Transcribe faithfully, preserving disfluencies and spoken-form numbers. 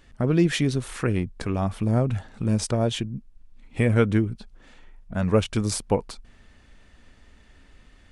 I believe she is afraid to laugh loud, lest I should hear her do it, and rush to the spot.